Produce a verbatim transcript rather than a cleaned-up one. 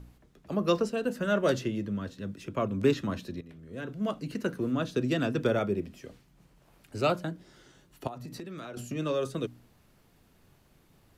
Ama Galatasaray'da Fenerbahçe'ye yedi maç, şey pardon beş maçtır yenilmiyor. Yani bu iki takımın maçları genelde berabere bitiyor. Zaten Fatih Terim ve Ersun Yanal arasında